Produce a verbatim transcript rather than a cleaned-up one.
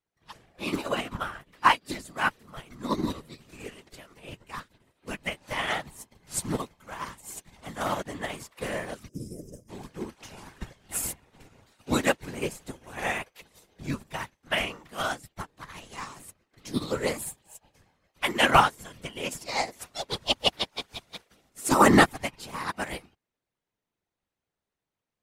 Anyway, man, I just wrapped my new movie here in Jamaica, where they dance, smoke grass, and all the nice girls in the voodoo trance. With a place to work, you've got mangoes, papayas, tourists, and they're also delicious. So enough of the jabbering.